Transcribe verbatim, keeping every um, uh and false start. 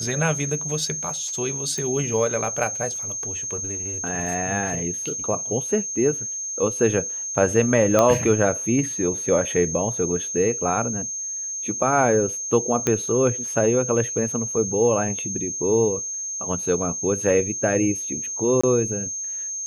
na vida que você passou e você hoje olha lá pra trás e fala, poxa, eu poderia ter feito É, isso, aqui. cla- com certeza. Ou seja, fazer melhor o que eu já fiz, se eu, se eu achei bom, se eu gostei, claro, né? Tipo, ah, eu tô com uma pessoa, a gente saiu, aquela experiência não foi boa, lá a gente brigou, aconteceu alguma coisa, já evitaria esse tipo de coisa.